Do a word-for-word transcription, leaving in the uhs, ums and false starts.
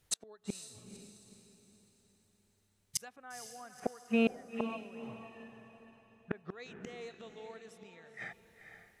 fourteen. Zephaniah one, fourteen and following. The great day of the Lord is near.